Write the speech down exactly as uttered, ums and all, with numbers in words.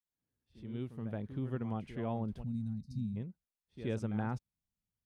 She moved from Vancouver to Montreal in twenty nineteen. She has a master's